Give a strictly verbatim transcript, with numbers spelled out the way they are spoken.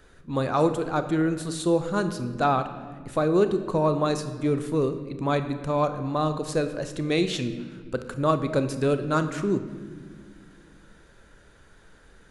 My outward appearance was so handsome that if I were to call myself beautiful, it might be thought a mark of self-estimation, but could not be considered an untruth.